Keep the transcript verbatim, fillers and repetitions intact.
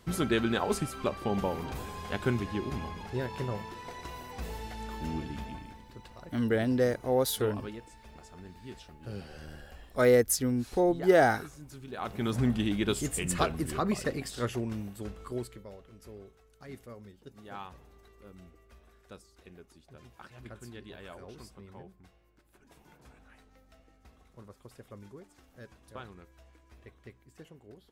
Und der will eine Aussichtsplattform bauen. Ja, können wir hier oben machen. Ja, genau. Cool Idee. Total. Am Brande awesome. So, aber jetzt, was haben denn die jetzt schon wieder? Äh. Oh, jetzt Jungphobia. Ja, es sind so viele Artgenossen im Gehege, das Jetzt, jetzt, ha, jetzt habe ich es ja extra schon so groß gebaut und so eiförmig. Ja, ähm, das ändert sich dann. Ach ja, wir Kannst können ja die Eier auch schon verkaufen. Und was kostet der Flamingo jetzt? Äh, zweihundert. Der, der, ist der schon groß?